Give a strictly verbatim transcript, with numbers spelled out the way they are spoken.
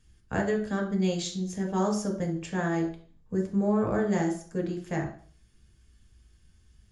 Other combinations have also been tried with more or less good effect.